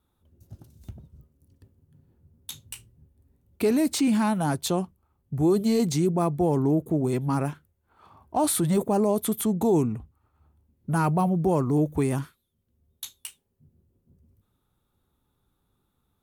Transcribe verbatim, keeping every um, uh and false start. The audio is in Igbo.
Kelechi Iheanacho bụ onye eji ịgba bọọlụ ụkwụ wee mara. Ọ sụnyekwala ọtụtụ goolu n'agbambọọlụ ụkwụ ya.